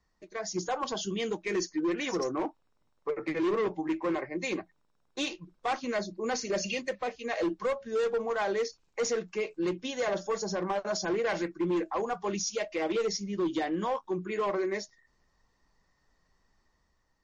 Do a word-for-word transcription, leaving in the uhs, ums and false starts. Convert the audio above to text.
si estamos asumiendo que él escribió el libro, ¿no? Porque el libro lo publicó en Argentina. Y páginas, una, la siguiente página, el propio Evo Morales es el que le pide a las Fuerzas Armadas salir a reprimir a una policía que había decidido ya no cumplir órdenes.